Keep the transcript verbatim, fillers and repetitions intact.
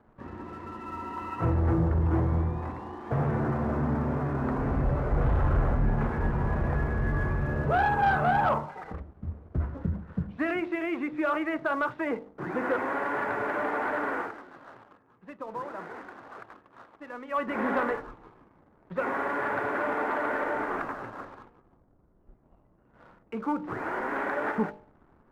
Chérie, chérie, j'y suis arrivé, ça a marché. Vous êtes... Vous êtes en bas ou là? C'est la meilleure idée que vous jamais... Je... Écoute,